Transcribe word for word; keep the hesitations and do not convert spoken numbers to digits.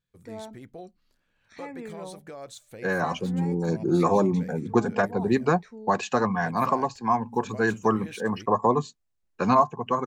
آه، عشان اللي هو الجزء بتاع التدريب ده، وهتشتغل معانا. انا خلصت معاهم الكورس زي الفل، مفيش اي مشكله خالص، لان انا اصلا كنت واخد